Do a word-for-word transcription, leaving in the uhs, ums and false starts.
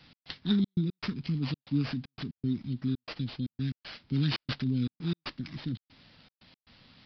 I can be different covers up listen to different ugly stuff like that, but that's just the way it is. But I said,